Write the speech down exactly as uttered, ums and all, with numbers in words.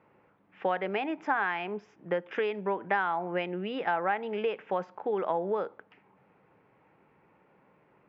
For the many times the train broke down when we are running late for school or work.